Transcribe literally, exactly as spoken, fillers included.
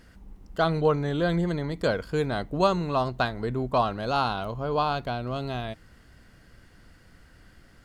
กังวลในเรื่องที่มันยังไม่เกิดขึ้นอ่ะกูว่ามึงลองแต่งไปดูก่อนไหมล่ะแล้วค่อยว่ากันว่าไง